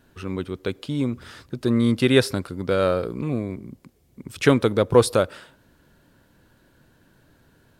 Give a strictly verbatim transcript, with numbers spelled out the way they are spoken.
должен быть вот таким. Это неинтересно, когда, ну, в чем тогда просто